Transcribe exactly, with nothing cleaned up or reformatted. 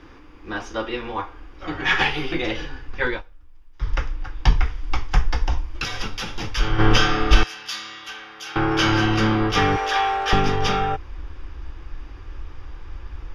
mess it up even more. Alright. Okay, here we go.